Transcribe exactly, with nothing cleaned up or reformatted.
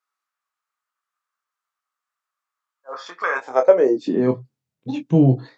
É o chiclete, exatamente. Eu, tipo,